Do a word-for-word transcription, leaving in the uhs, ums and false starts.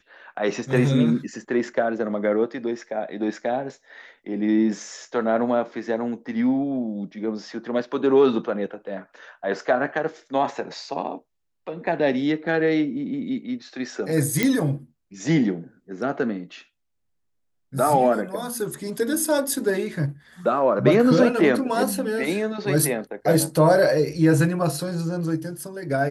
Aí esses três, uhum. esses três caras, eram uma garota e dois, e dois caras, eles se tornaram uma, fizeram um trio, digamos assim, o trio mais poderoso do planeta Terra. Aí os caras, cara, nossa, era só pancadaria, cara, e, e, e destruição. É Zillion? Zillion, exatamente. Da Zillion, hora, cara. Nossa, eu fiquei interessado nisso daí, cara. Da hora, bem Bacana, anos oitenta. Muito massa mesmo. Bem anos oitenta, cara. A história e as animações dos anos oitenta são legais.